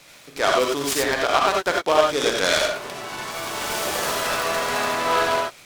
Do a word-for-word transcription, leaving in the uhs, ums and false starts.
ඒකේ අබතුන්සිය හැට අටක් දක්වා කියලා